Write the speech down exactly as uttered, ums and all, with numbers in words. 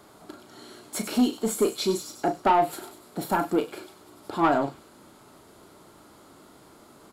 to keep the stitches above the fabric pile.